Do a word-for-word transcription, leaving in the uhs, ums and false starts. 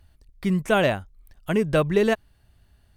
किंचाळ्या आणि दबलेल्या